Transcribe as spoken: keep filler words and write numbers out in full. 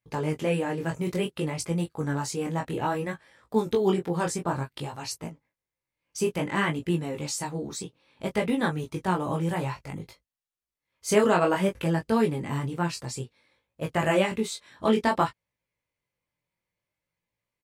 Taleet leijailivat nyt rikkinäisten ikkunalasien läpi aina, kun tuuli puhalsi parakkia vasten. Sitten ääni pimeydessä huusi, että dynamiittitalo oli räjähtänyt. Seuraavalla hetkellä toinen ääni vastasi, että räjähdys oli tapa